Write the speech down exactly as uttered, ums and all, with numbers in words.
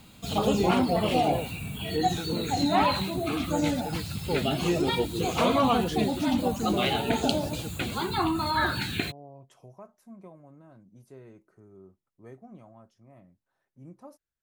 어, 저 같은 경우는 이제 그 외국 영화 중에 인터